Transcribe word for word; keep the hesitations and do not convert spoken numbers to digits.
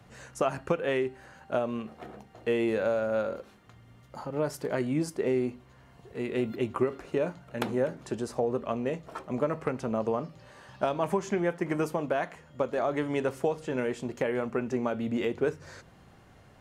So I put a um, a uh, how did I stick? I used a, a a grip here and here to just hold it on there. I'm gonna print another one. Um, unfortunately, we have to give this one back, but they are giving me the fourth generation to carry on printing my B B eight with.